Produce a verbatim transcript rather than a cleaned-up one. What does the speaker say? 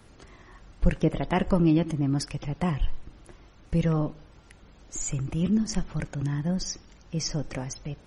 Porque tratar con ello tenemos que tratar. Pero sentirnos afortunados es otro aspecto.